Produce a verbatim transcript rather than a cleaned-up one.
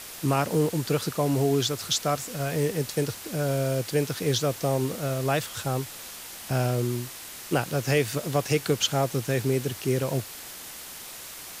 Maar om, om terug te komen, hoe is dat gestart? Uh, in, in twintig twintig is dat dan uh, live gegaan. Um, nou, dat heeft wat hiccups gehad. Dat heeft meerdere keren ook